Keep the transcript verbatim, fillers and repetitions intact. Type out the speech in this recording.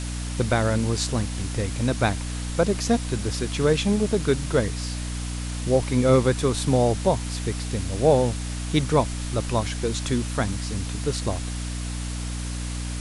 The Baron was slightly taken aback, but accepted the situation with a good grace. Walking over to a small box fixed in the wall, he dropped Laploshka's two francs into the slot.